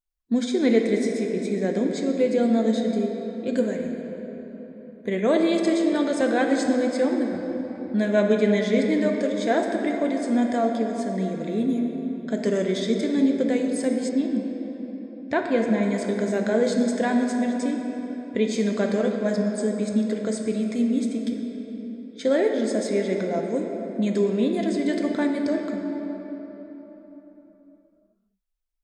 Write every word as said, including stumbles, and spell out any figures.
Мужчина лет тридцати пяти задумчиво глядел на лошадей и говорил: «В природе есть очень много загадочного и темного, но и в обыденной жизни, доктор, часто приходится наталкиваться на явления, которые решительно не поддаются объяснению. Так я знаю несколько загадочных странных смертей, причину которых возьмутся объяснить только спириты и мистики. Человек же со свежей головой недоумение разведет руками только».